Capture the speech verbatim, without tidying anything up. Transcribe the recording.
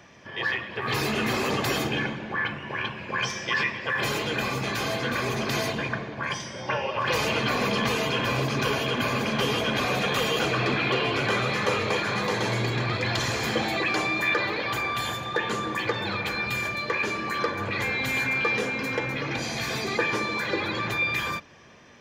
Is it the building or the building? Is it the building or the building? Oh, the building or the building or the building or the building or the building or the building.